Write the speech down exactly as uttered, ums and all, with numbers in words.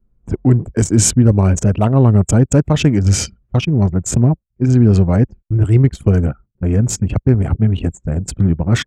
Und es ist wieder mal seit langer, langer Zeit, seit Fasching ist es, Fasching war das letzte Mal, ist es wieder soweit, eine Remix-Folge. Der Jens, ich habe hab nämlich jetzt, der Jens ein bisschen überrascht,